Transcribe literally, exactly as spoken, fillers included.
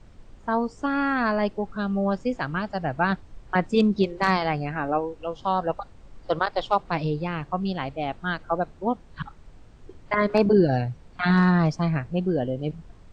ซัลซ่าอะไรโกคาโมที่สามารถจะแบบว่ามาจิ้มกินได้อะไรเงี้ยค่ะเราเราชอบแล้วก็ส่วนมากจะชอบปาเอญ่าเขามีหลายแบบมากเขาแบบว่าได้ไม่เบื่อใช่ใช่ค่ะไม่เบื่อเลยไม่